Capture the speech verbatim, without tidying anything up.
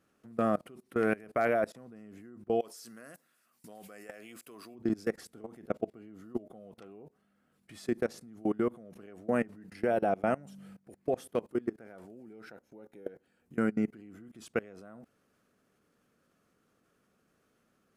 dans toute euh, réparation d'un vieux bâtiment, bon, ben, il arrive toujours des extras qui n'étaient pas prévus au contrat. Puis c'est à ce niveau-là qu'on prévoit un budget à l'avance pour ne pas stopper les travaux là, chaque fois qu'il y a un imprévu qui se présente.